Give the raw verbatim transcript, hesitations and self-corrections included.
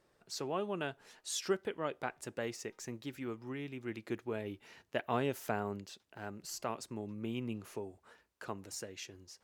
So I want to strip it right back to basics and give you a really, really good way that I have found um, starts more meaningful conversations.